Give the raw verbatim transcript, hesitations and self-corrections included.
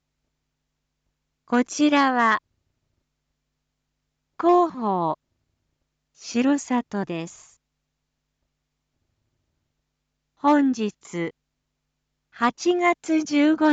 こちらは広報城里です。本日はちがつじゅうご